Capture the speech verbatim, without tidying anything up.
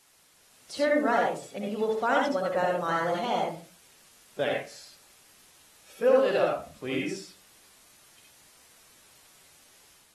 Turn right, and you will find one about a mile ahead. Thanks. Fill it up, please.